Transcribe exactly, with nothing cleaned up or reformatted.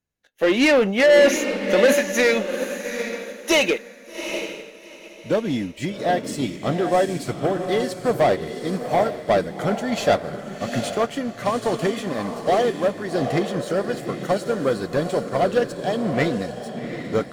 For you and yours to listen to. Dig it. W G X C underwriting support is provided in part by The Country Shepherd, a construction consultation and client representation service for custom residential projects and maintenance.